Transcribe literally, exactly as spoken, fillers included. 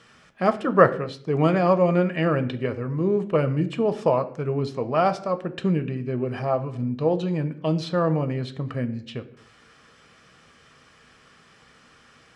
After breakfast, they went out on an errand together, moved by a mutual thought that it was the last opportunity they would have of indulging in unceremonious companionship.